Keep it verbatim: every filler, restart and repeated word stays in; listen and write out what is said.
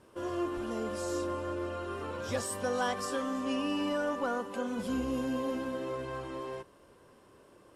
Just the likes of me are welcome here.